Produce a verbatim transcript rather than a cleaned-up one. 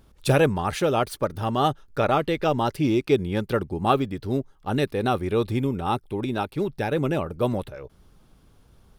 જ્યારે martial art સ્પર્ધામાં કરાટેકામાંથી એકે નિયંત્રણ ગુમાવી દીધું અને તેના વિરોધીનું નાક તોડી નાખ્યું ત્યારે મને અણગમો થયો.